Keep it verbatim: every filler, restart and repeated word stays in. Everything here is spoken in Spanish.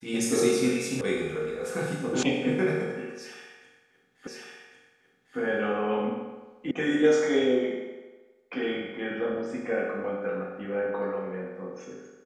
Sí, es que se hizo diecinueve en realidad. Pero, ¿y qué dirías que, que, que es la música como alternativa en Colombia entonces?